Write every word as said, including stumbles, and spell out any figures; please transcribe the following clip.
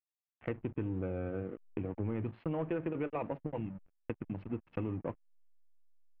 حته ال- الهجوميه دي، خصوصا ان هو كده كده بيلعب اصلا حته مصيدة التسلل